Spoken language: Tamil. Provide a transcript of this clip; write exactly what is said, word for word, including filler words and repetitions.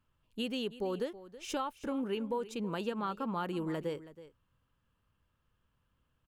இது இப்போது ஷாப்ட்ருங் ரிம்போச்சின் மையமாக மாறியுள்ளது.